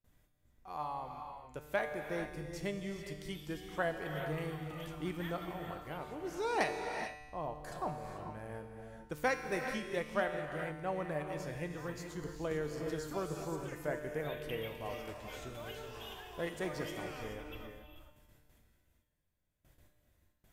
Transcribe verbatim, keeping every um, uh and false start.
Um, the fact that they continue to keep this crap in the game, even though, oh my God, what was that? Oh, come on, man. The fact that they keep that crap in the game, knowing that it's a hindrance to the players, is just further proving the fact that they don't care about the consumers. They, they just don't care.